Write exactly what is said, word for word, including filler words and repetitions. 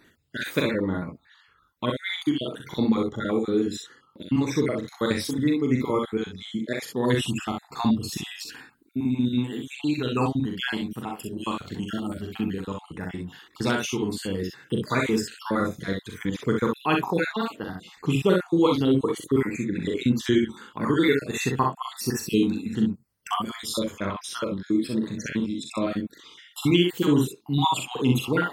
a fair amount. I really like the combo powers. I'm not sure about the quest. We didn't really go over the exploration track compasses. Mm, you need a longer game for that to work, and you don't know if it's going to be a longer game. Because as Sean says, the players have the game to finish quicker. I quite like that, because you don't always know what experience you're going to get into. I really like the ship up system that you can dive yourself down certain routes and it can take you time. To me, it feels much more interactive